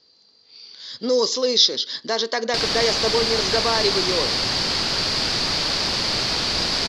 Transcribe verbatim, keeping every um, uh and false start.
Ну, слышишь, даже тогда, когда я с тобой не разговариваю.